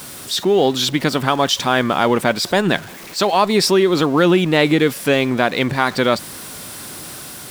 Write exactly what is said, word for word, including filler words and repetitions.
school just because of how much time I would have had to spend there. So obviously it was a really negative thing that impacted us.